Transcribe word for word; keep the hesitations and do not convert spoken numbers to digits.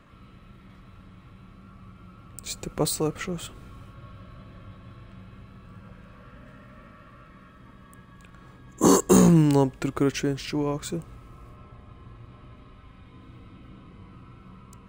Es te paslēpšos. Labi, tur, kur viens čuvāks, ja.